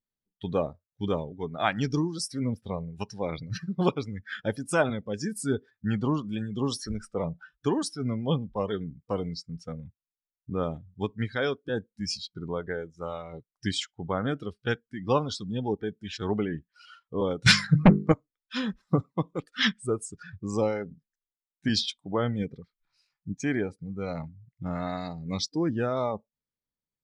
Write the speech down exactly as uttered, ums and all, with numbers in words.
туда, куда угодно. А, недружественным странам, вот важно. Важная официальная позиция недруж... для недружественных стран. Дружественным можно по, рын... по рыночным ценам. Да, вот Михаил пять тысяч предлагает за тысячу кубометров. пять... Главное, чтобы не было пять тысяч рублей. Вот. за, за тысячу кубометров. Интересно, да. А, на что я